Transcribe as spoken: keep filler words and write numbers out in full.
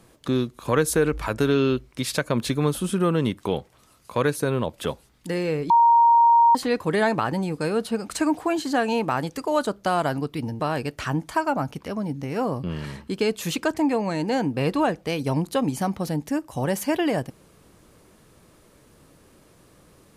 그 거래세를 받기 시작하면 지금은 수수료는 있고 거래세는 없죠. 네. 사실 거래량이 많은 이유가요. 최근, 최근 코인 시장이 많이 뜨거워졌다라는 것도 있는데 이게 단타가 많기 때문인데요. 음. 이게 주식 같은 경우에는 매도할 때 영 점 이삼 퍼센트 거래세를 내야 돼요.